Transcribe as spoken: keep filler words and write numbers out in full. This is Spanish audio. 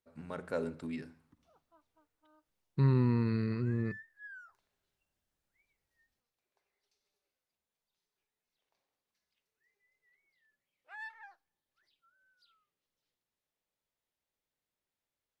marcado en tu vida? Mm,